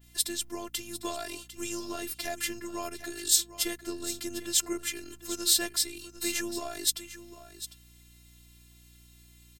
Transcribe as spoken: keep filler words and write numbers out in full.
This is brought to you by Real Life Captioned Eroticas. Check the link in the description for the sexy, visualized, visualized.